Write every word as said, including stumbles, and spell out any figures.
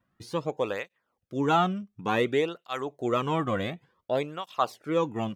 শিষ্যসকলে পুৰাণ, বাইবেল আৰু কোৰাণৰ দৰে অন্য শাস্ত্ৰীয় গ্ৰন্থ